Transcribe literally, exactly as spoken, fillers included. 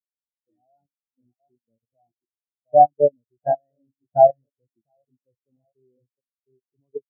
Sean buenos, si saben, si saben, pues, si saben, pues, como que, como que